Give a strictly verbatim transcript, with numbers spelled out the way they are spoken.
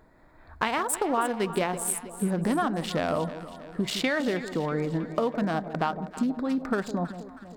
I ask a lot of the guests who have been on the show, who share their stories and open up about deeply personal